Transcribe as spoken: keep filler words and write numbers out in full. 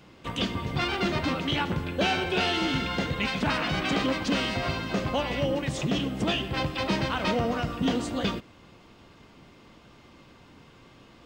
Put me up every day. They try to take your chain. All I want is hear you play. I don't wanna be a slave.